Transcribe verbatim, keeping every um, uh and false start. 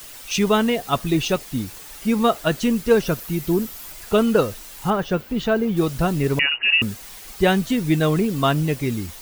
शिवाने आपली शक्ती किंवा अचिंत्य शक्तीतून स्कंद हा शक्तिशाली योद्धा निर्माण करून त्यांची विनवणी मान्य केली.